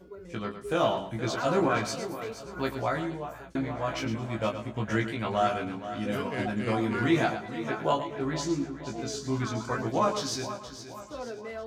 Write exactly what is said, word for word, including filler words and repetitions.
film, because otherwise, like, why are you having me watch a movie about people drinking a lot and, you know, and then going into rehab? Well, the reason that this movie is important to watch is it